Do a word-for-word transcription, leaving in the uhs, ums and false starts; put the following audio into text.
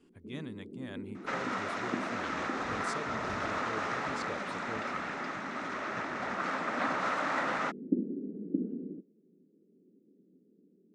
Again and again he called to his little friend, and suddenly he heard heavy steps approaching.